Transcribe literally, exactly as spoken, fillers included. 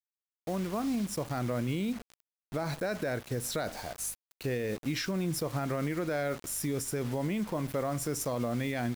عنوان این سخنرانی وحدت در کثرت هست که ایشون این سخنرانی رو در سی و سومین کنفرانس سالانه